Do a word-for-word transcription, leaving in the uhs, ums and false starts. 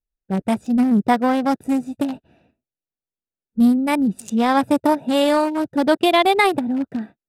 私の歌声を通じて、みんなに幸せと平穏を届けられないだろうか。